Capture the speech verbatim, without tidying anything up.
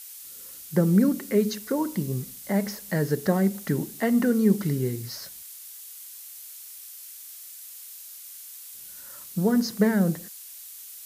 The MuteH protein acts as a type two endonuclease. Once bound,